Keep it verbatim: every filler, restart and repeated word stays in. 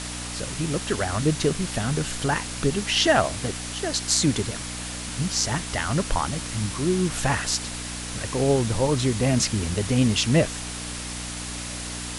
So he looked around until he found a flat bit of shell that just suited him. He sat down upon it and grew fast, like old Holger Danske in the Danish myth.